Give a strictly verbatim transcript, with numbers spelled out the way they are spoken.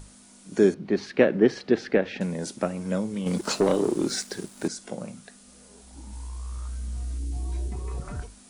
the discuss this discussion is by no means closed at this point.